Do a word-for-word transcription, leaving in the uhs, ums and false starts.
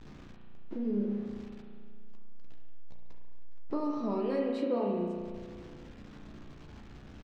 嗯，哦，好，那你去吧，我们。